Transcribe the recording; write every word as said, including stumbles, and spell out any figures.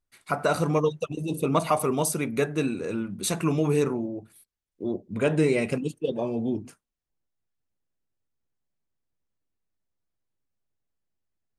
حتى اخر مره وانت نازل في المتحف المصري بجد ال... ال... شكله مبهر و... وبجد يعني كان نفسي ابقى موجود.